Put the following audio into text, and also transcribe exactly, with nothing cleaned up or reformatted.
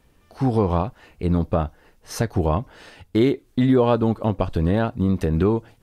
courera et non pas ça courra. Et il y aura donc en partenaire Nintendo,